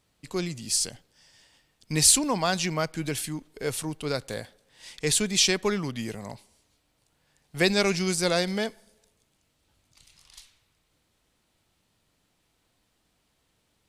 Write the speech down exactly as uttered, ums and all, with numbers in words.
Il quale gli disse: nessuno mangi mai più del frutto da te. E i suoi discepoli lo udirono. Vennero a Gerusalemme